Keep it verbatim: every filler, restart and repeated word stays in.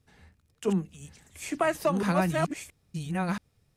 좀 휘발성 강한 인양